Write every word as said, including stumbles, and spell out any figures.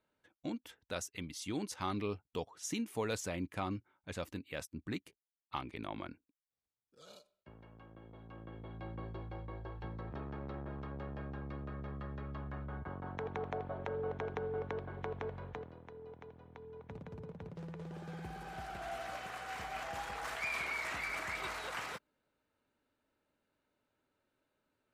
und dass Emissionshandel doch sinnvoller sein kann als auf den ersten Blick angenommen.